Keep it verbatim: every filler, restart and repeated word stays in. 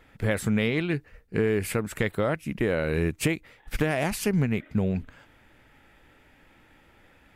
personale, øh, som skal gøre de der øh, ting. For der er simpelthen ikke nogen.